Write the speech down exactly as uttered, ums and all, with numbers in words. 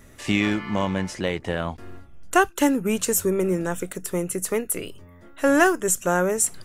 Few moments later. Top ten Richest Women in Africa twenty twenty. Hello Displowers,